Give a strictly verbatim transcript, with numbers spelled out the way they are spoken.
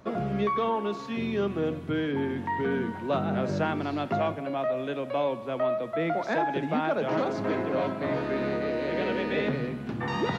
You're gonna see them in big, big lights. Now, Simon, I'm not talking about the little bulbs. I want the big well, seventy-five dollars. You gotta trust me, baby. They're gonna be big.